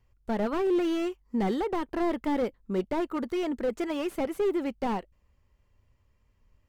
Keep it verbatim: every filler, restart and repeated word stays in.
பரவாயில்லையே, நல்ல டாக்டரா இருக்காரு. மிட்டாய் கொடுத்து என் பிரச்சனையை சரி செய்து விட்டார்.